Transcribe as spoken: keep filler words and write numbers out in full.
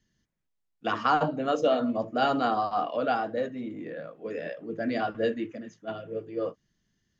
لحد مثلا ما طلعنا اولى اعدادي و- وتانية اعدادي كان اسمها رياضيات.